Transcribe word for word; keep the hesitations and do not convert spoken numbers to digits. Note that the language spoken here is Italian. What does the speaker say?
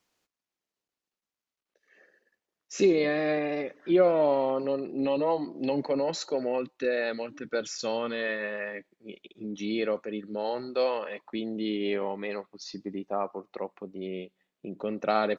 Sì, eh, io non, non ho- non conosco molte, molte persone i- in giro per il mondo e quindi ho meno possibilità purtroppo di incontrare